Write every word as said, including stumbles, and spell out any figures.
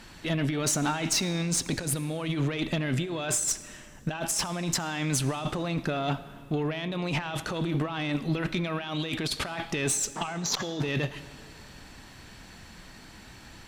Interview us on iTunes, because the more you rate Interview Us, that's how many times Rob Pelinka will randomly have Kobe Bryant lurking around Lakers practice, arms folded,